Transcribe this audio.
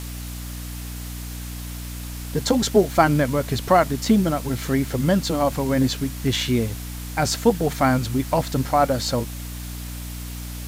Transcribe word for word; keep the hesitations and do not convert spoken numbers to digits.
The TalkSport Fan Network is proudly teaming up with Free for Mental Health Awareness Week this year. As football fans, we often pride ourselves